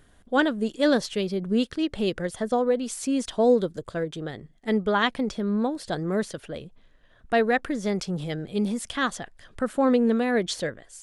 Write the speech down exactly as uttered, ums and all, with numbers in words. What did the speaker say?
One of the illustrated weekly papers has already seized hold of the clergyman, and blackened him most unmercifully, by representing him in his cassock performing the marriage service.